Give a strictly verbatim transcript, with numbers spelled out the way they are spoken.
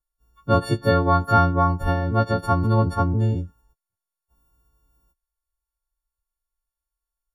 เราคิดแต่วางการวางแผนว่าจะทำโน่นทำนี่